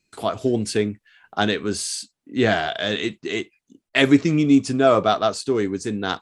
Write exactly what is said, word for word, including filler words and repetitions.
quite haunting. And it was, yeah, it, it, everything you need to know about that story was in that